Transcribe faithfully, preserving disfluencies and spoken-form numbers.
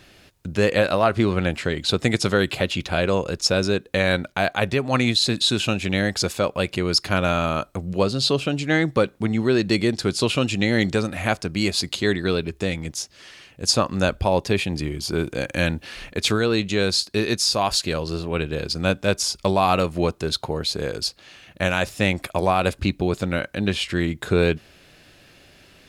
the, a lot of people have been intrigued. So I think it's a very catchy title. It says it. And I, I didn't want to use social engineering because I felt like it was kind of, it wasn't social engineering. But when you really dig into it, social engineering doesn't have to be a security related thing. It's It's something that politicians use, and it's really just, it's soft skills is what it is. And that that's a lot of what this course is. And I think a lot of people within our industry could